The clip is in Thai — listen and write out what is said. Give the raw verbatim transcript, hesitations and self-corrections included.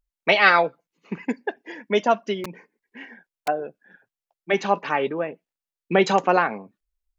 ไม่เอา ไม่ชอบจีน เออ ไม่ชอบไทยด้วย ไม่ชอบฝรั่ง